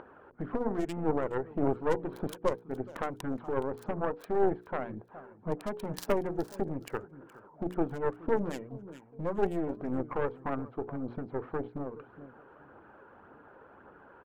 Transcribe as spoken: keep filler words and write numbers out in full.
Before reading the letter, he was led to suspect that its contents were of a somewhat serious kind by catching sight of the signature, which was her full name, never used in her correspondence with him since her first note.